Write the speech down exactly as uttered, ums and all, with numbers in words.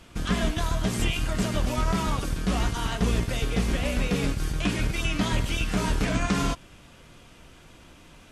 I don't know the secrets of the world, but I would make it, baby. It could be my key card girl.